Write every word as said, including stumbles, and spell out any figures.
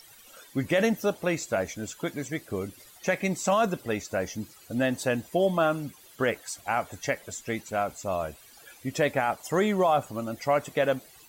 We'd get into the police station as quickly as we could, check inside the police station, and then send four-man bricks out to check the streets outside. You take out three riflemen and try to get them